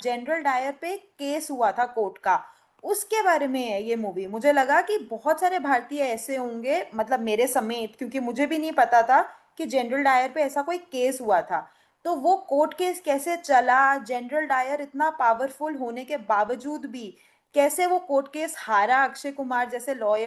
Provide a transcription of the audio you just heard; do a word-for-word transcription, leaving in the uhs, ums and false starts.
General Dyer पे case हुआ था कोर्ट का, उसके बारे में है ये मूवी। मुझे लगा कि बहुत सारे भारतीय ऐसे होंगे, मतलब मेरे समेत, क्योंकि मुझे भी नहीं पता था कि जनरल डायर पे ऐसा कोई केस हुआ था। तो वो कोर्ट केस कैसे चला, जनरल डायर इतना पावरफुल होने के बावजूद भी कैसे वो कोर्ट केस हारा अक्षय कुमार जैसे लॉयर